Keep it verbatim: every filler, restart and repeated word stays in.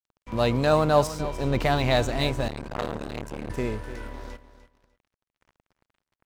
Like, no one else in the county has anything other than A T and T.